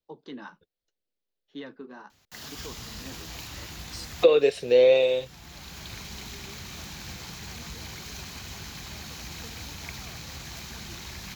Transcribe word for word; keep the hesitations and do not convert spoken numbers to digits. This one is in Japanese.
大きな飛躍がありそうですね。そうですね。